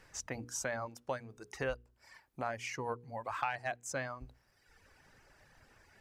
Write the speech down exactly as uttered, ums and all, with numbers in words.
Distinct sounds, playing with the tip. Nice short, more of a hi-hat sound.